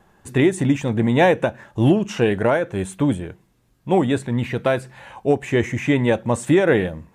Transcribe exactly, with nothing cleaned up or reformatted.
третий лично для меня это лучшая игра этой студии. Ну, если не считать общее ощущение атмосферы,